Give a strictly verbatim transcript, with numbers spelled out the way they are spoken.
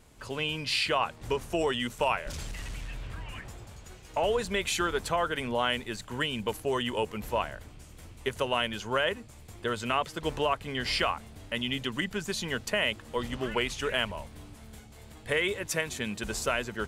Clean shot before you fire. Always make sure the targeting line is green before you open fire. If the line is red, there is an obstacle blocking your shot, and you need to reposition your tank or you will waste your ammo. Pay attention to the size of your